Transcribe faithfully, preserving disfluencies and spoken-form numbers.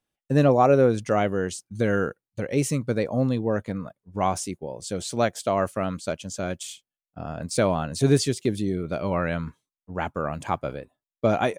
And then a lot of those drivers, they're they're async, but they only work in like raw S Q L. So select star from such and such, uh, and so on. And so this just gives you the O R M wrapper on top of it. But I,